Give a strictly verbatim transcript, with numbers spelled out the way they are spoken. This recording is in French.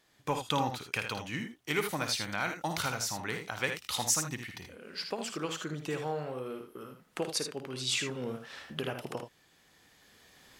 portante qu'attendue, et le Front National entre à l'Assemblée avec trente-cinq députés. Je pense que lorsque Mitterrand euh, porte cette proposition euh, de la proportionnelle,